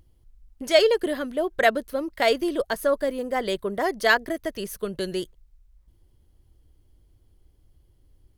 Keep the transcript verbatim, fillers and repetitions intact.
Jail గృహంలో ప్రభుత్వం ఖైదీలు అసౌకర్యంగా లేకుండా జాగ్రత్త తీసుకుంటుంది.